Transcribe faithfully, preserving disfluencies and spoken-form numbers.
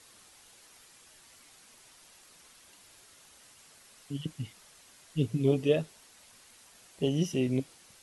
Une autre, t'as dit c'est une...